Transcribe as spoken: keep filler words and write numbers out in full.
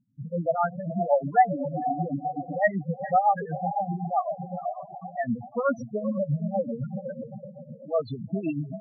that I think you are ready to be ready to God is God. And the first thing that he noticed was that he